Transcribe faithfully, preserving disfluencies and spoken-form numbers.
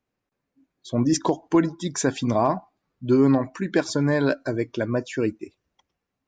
Son discours politique s'affinera, devenant plus personnel avec la maturité.